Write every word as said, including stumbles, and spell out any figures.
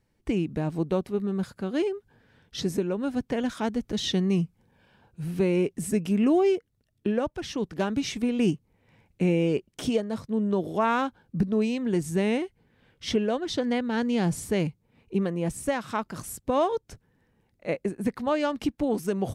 בעבודות ובמחקרים, שזה לא מבטל אחד את השני. וזה גילוי לא פשוט, גם בשבילי. כי אנחנו נורא בנויים לזה, שלא משנה מה אני אעשה. אם אני אעשה אחר כך ספורט, זה כמו יום כיפור, זה